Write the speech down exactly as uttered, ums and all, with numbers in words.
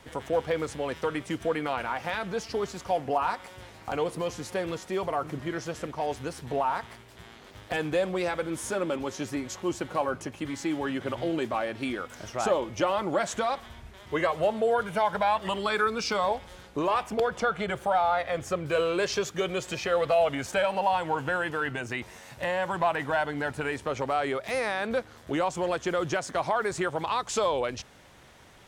for four payments of only thirty-two forty-nine. I have this choice is called black. I know it's mostly stainless steel, but our computer system calls this black. And then we have it in cinnamon, which is the exclusive color to Q V C, where you can only buy it here. That's right. So, John, rest up. We got one more to talk about a little later in the show. Lots more turkey to fry and some delicious goodness to share with all of you. Stay on the line. We're very, very busy. Everybody grabbing their today's special value. And we also want to let you know Jessica Hart is here from OXO. And